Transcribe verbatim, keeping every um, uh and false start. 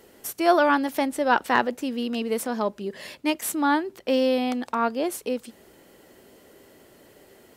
still are on the fence about Faba T V, maybe this will help you. Next month in August, if